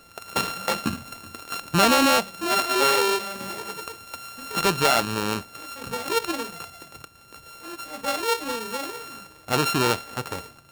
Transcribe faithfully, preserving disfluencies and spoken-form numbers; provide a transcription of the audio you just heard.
No, no, no. Good job, man. I didn't see that. Okay.